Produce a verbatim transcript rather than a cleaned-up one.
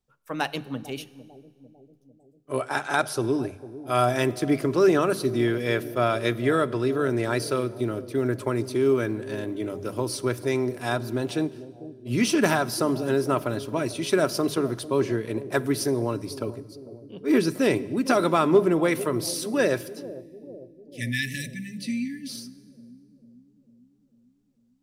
from that implementation. Oh, absolutely. Uh, and to be completely honest with you, if uh, if you're a believer in the I S O, you know, two twenty-two and and you know the whole Swift thing Abs mentioned, you should have some, and it's not financial advice, you should have some sort of exposure in every single one of these tokens. But here's the thing: we talk about moving away from Swift. Can that happen in two years?